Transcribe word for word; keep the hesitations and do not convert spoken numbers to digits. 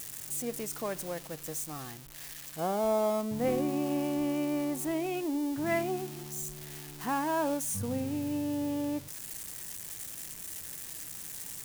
See if these chords work with this line. Amazing grace, how sweet